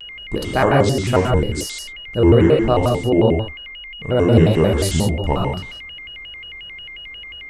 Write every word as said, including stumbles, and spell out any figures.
The stars and trumpets, the rip of war, remain a small part.